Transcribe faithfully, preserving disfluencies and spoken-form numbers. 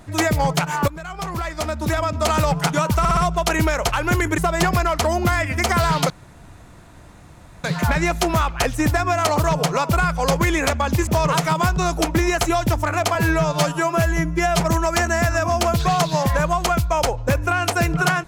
estudié en otra, donde era Marula y donde estudiaban toda la loca. Yo estaba pa' primero, armé mi brisa de yo menor con un aire, qué calambre. Nadie fumaba, el sistema era los robos, los atracos, los billy, repartí coro. Acabando de cumplir dieciocho, frené para el lodo. Yo me limpié, pero uno viene de bobo en bobo, de bobo en bobo, de trance en trance.